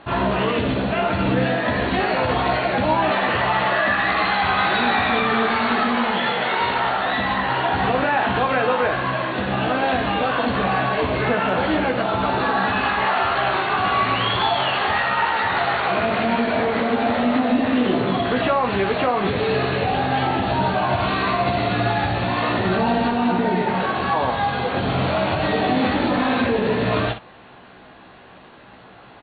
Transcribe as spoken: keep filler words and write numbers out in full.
Wyciągnie, wyciągnie.